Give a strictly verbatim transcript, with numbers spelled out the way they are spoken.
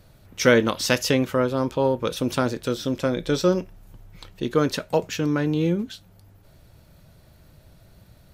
tray not setting, for example, but sometimes it does, sometimes it doesn't. If you go into option menus,